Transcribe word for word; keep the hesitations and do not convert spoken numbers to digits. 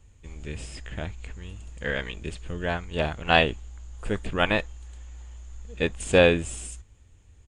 in this crack me, or I mean this program, yeah, when I click to run it, it says